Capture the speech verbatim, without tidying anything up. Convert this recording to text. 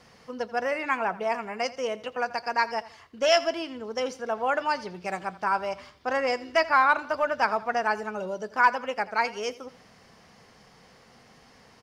இந்த பிறரை நாங்கள் அப்படியாக நினைத்து ஏற்றுக்கொள்ளத்தக்கதாக தேவரின் உதவி செய்தல ஓடுமா ஜெபிக்கிறேன் கர்த்தாவே. பிறர் எந்த காரணத்தை கொண்டு தகப்பட ராஜா நாங்கள் ஒதுக்காதபடி கர்த்தராகிய இயேசு